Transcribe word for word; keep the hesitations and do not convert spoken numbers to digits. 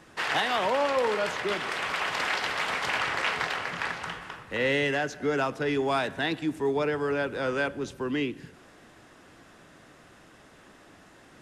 Hang on. Oh, that's good. Hey, that's good. I'll tell you why. Thank you for whatever that, uh, that was for me.